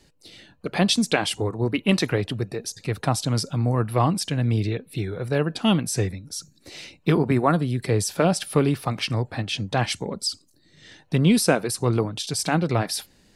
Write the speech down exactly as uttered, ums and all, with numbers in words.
The pensions dashboard will be integrated with this to give customers a more advanced and immediate view of their retirement savings. It will be one of the U K's first fully functional pension dashboards. The new service will launch to Standard Life's